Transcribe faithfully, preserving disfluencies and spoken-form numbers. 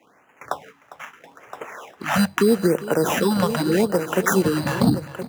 В ютубе Расул Магомедов Катерина.